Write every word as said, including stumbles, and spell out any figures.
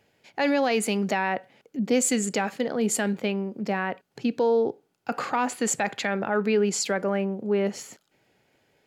And realizing that this is definitely something that people across the spectrum are really struggling with.